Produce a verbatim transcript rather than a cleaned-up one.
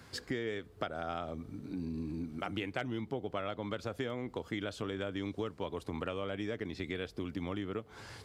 Es que para mm, ambientarme un poco para la conversación, cogí La soledad de un cuerpo acostumbrado a la herida, que ni siquiera es tu último libro,